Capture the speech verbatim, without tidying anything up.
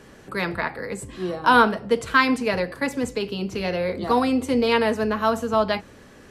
graham crackers. Yeah. Um, the time together, Christmas baking together, yeah. going to Nana's when the house is all decorated.